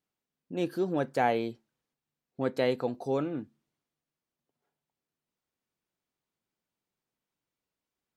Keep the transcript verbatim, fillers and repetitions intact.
นี่คือหัวใจหัวใจของคน